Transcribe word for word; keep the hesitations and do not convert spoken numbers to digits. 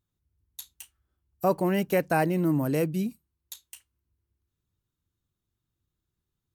ọkùnrin kẹta nínú mọ̀lẹ́bí.